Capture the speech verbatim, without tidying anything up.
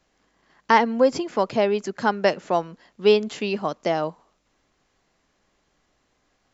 I am waiting for Carrie to come back from Raintr Hotel